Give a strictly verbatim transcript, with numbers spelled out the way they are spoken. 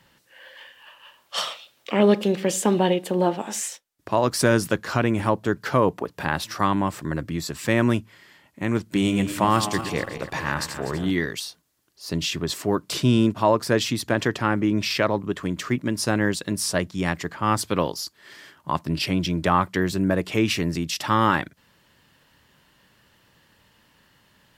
are looking for somebody to love us. Pollock says the cutting helped her cope with past trauma from an abusive family and with being in foster care for the past four years. Since she was fourteen, Pollock says she spent her time being shuttled between treatment centers and psychiatric hospitals, often changing doctors and medications each time.